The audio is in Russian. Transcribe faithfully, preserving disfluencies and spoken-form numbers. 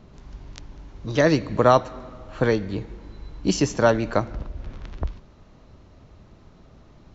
Ярик брат Фредди и сестра Вика.